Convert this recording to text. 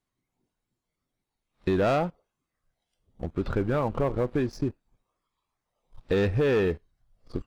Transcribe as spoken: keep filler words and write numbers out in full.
Et là, on peut très bien encore grimper ici. Eh eh. Sauf